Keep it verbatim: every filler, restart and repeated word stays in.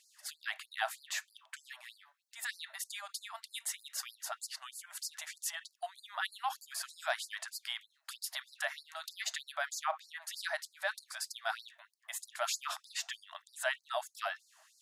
So like Nervenspiel bringen. Dieser hier ist D O D und E C I zwei zwei null fünf zertifiziert, um ihm eine noch größere Reichweite zu geben. Trotzdem hinterher nur drei Sterne beim stabilen Sicherheitsbewertungssystem erhalten, ist etwas schwach bei Stimmen und die Seitenaufprall.